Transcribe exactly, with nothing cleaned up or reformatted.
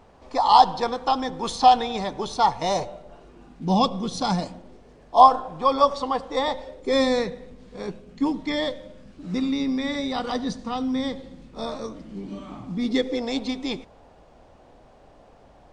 कि आज जनता में गुस्सा नहीं है, गुस्सा है, बहुत गुस्सा है। और जो लोग समझते हैं कि क्योंकि दिल्ली में या राजस्थान में बीजेपी नहीं जीती,